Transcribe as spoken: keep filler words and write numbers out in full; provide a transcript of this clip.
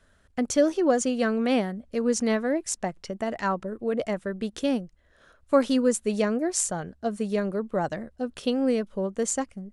Until he was a young man, it was never expected that Albert would ever be king, for he was the younger son of the younger brother of King Leopold the Second.